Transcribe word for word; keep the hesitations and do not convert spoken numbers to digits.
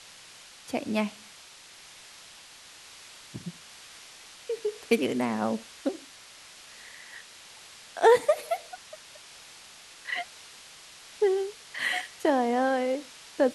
Chạy nhanh. Thấy chữ nào? Trời ơi.